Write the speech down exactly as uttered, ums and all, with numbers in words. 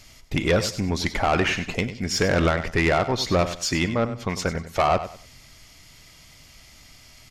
Die ersten musikalischen Kenntnisse erlangte Jaroslav Zeman von seinem Vater